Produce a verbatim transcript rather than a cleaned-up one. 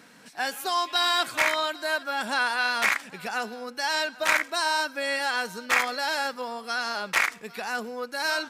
صبح خورده به هم کهودل پر بابی از ناله و غم کهودل